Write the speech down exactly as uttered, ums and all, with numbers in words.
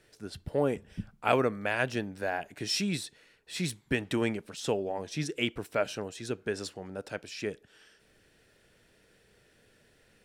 to this point, I would imagine that because she's she's been doing it for so long. She's a professional. She's a businesswoman, that type of shit.